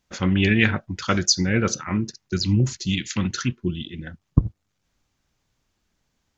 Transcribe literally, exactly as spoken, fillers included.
Familie hatten traditionell das Amt des Mufti von Tripoli inne.